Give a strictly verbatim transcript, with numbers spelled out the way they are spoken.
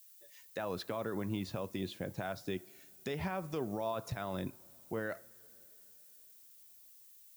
Dallas Goedert, when he's healthy, is fantastic. They have the raw talent where